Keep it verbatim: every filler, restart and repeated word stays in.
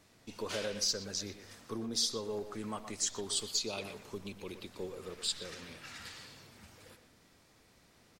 koherence mezi průmyslovou, klimatickou, sociální, obchodní politikou Evropské unie.